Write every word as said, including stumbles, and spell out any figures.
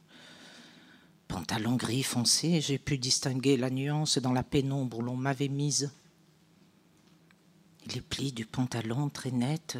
Pantalon gris foncé, j'ai pu distinguer la nuance dans la pénombre où l'on m'avait mise. Les plis du pantalon très nets,